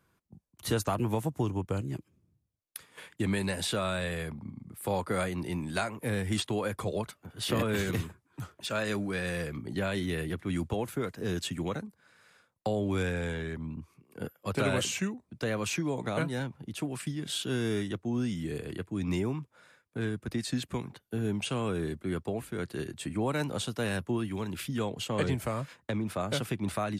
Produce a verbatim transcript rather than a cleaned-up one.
til at starte med, hvorfor boede du på børnehjem? Jamen altså, øh, for at gøre en, en lang øh, historie kort, så, øh, så er jeg jo, øh, jeg, jeg blev jo bortført øh, til Jordan. Og, øh, og da, da du var syv? Da jeg var syv år gammel, ja, ja i toogfirs. Øh, jeg boede i, øh, jeg boede i Neum øh, på det tidspunkt. Øh, så øh, blev jeg bortført øh, til Jordan, og så da jeg boede i Jordan i fire år, så... Er din far? Øh, af min far. Ja. Så fik min far lige